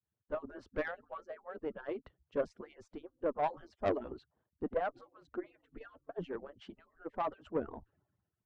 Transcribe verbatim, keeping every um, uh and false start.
Though this baron was a worthy knight, justly esteemed of all his fellows, the damsel was grieved beyond measure when she knew her father's will.